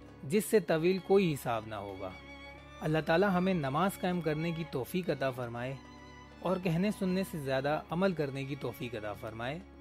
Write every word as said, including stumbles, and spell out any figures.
जिससे तवील कोई हिसाब ना होगा। अल्लाह ताला हमें नमाज कायम करने की तौफीक अता फरमाए और कहने सुनने से ज़्यादा अमल करने की तौफीक अता फरमाए।